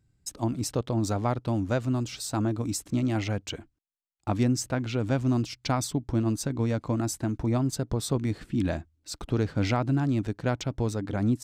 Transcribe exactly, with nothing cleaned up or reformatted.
Jest on istotą zawartą wewnątrz samego istnienia rzeczy, a więc także wewnątrz czasu płynącego jako następujące po sobie chwile, z których żadna nie wykracza poza granice